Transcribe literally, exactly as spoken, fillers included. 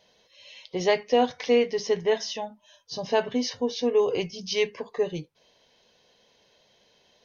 Les acteurs clés de cette version sont Fabrice Roussolo et Didier Pourquerie.